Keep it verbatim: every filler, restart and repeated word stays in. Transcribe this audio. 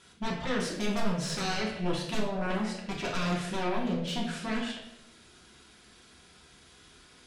Your pulse even inside, your skin moist with your eye flowing and cheek flushed.